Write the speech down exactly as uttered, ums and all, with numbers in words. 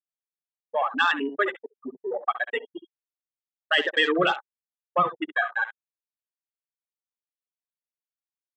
ก่อนหน้านี้ก็ยังถูกตัวปกติใครจะไปรู้ล่ะว่าคิดแบบนั้น